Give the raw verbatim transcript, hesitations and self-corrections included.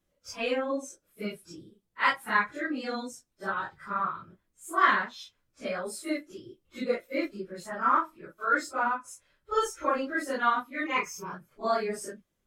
Tales fifty at factormeals.com slash Tales50 to get fifty percent off your first box plus twenty percent off your next month while your sub-